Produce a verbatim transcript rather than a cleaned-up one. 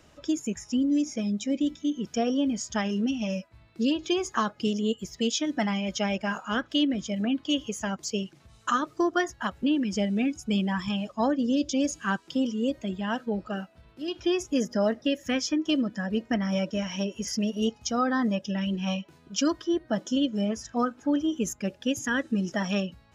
कि सोलहवीं सेंचुरी की इटालियन स्टाइल में है। ये ड्रेस आपके लिए स्पेशल बनाया जाएगा आपके मेजरमेंट के हिसाब से। आपको बस अपने मेजरमेंट्स देना है और ये ड्रेस आपके लिए तैयार होगा। ये ड्रेस इस दौर के फैशन के मुताबिक बनाया गया है। इसमें एक चौड़ा नेकलाइन है जो कि पतली वेस्ट और फूली स्कर्ट के साथ मिलता है।